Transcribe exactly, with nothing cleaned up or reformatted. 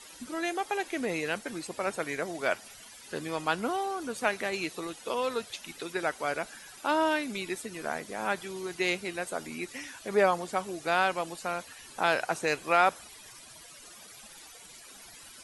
un problema para que me dieran permiso para salir a jugar. Entonces mi mamá, no, no salga ahí, solo todos los chiquitos de la cuadra, ay, mire señora, ya, ayúde, déjela salir, ay, vamos a jugar, vamos a, a, a hacer rap.